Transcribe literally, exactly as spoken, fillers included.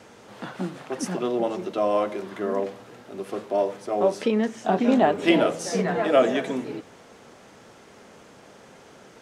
What's the little one of the dog and the girl and the football? It's always oh, Peanuts. Oh, Peanuts. Peanuts. Peanuts. You know, you can.